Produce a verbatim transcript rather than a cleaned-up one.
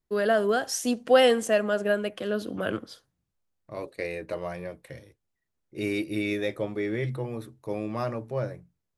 tuve la duda, sí pueden ser más grandes que los humanos. Ok, de tamaño, ok. Y, y de convivir con, hus- con humanos pueden.